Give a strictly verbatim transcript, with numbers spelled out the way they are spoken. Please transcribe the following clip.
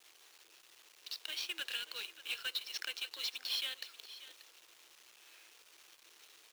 Спасибо, дорогой. Я хочу дискотеку восьмидесятых.